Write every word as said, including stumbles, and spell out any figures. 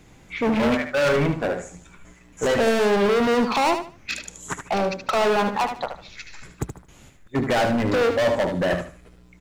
Mm-hmm. Very interesting. Like uh, Lee Ho and Korean actors. You got me with both of them.